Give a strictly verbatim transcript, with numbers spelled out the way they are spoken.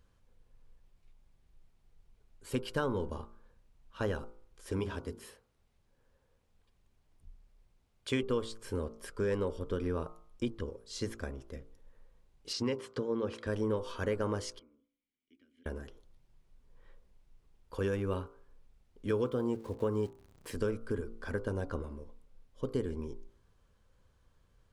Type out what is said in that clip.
石炭王ははや積み果てつ。中等室の机のほとりは糸静かにて、死熱灯の光の晴れがましきいたずらなり。今宵は夜ごとにここに集い来るカルタ仲間もホテルに